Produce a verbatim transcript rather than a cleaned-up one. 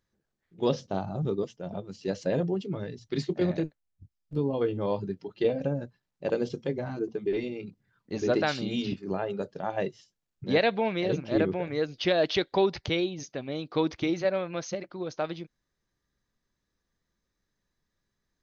Gostava, gostava. C S I era bom demais. Por isso que eu É, perguntei do Law and Order, porque era, era nessa pegada também. Um exatamente. detetive lá indo atrás, E né? era bom Era mesmo, era incrível, bom cara. mesmo. Tinha, tinha Cold Case também. Cold Case era uma série que eu gostava de